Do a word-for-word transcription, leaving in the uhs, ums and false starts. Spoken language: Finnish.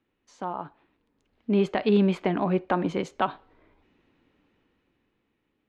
saa niistä ihmisten ohittamisista